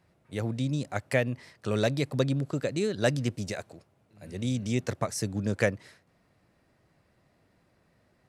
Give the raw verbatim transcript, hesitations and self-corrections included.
Yahudi ni akan, kalau lagi aku bagi muka kat dia, lagi dia pijak aku. Ha, jadi dia terpaksa gunakan